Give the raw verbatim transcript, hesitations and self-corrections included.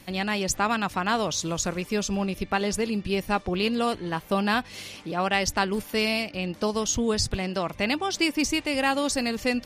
Mañana y estaban afanados los servicios municipales de limpieza puliendo la zona y ahora esta luce en todo su esplendor. Tenemos diecisiete grados en el centro